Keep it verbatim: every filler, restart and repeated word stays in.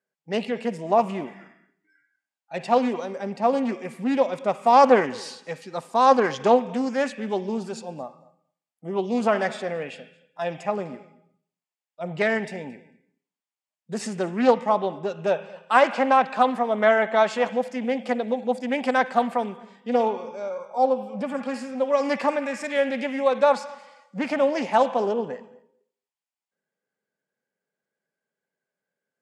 Make your kids love you. I tell you, I'm, I'm telling you, if we don't, if the fathers, if the fathers don't do this, we will lose this ummah. We will lose our next generation. I am telling you. I'm guaranteeing you. This is the real problem. The, the, I cannot come from America. Sheikh Mufti Min, can, Mufti Min cannot come from, you know, uh, all of different places in the world. And they come and they sit here and they give you a dars. We can only help a little bit.